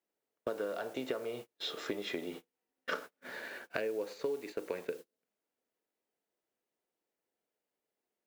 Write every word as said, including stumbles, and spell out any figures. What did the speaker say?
but the auntie tell me finish already. I was so disappointed.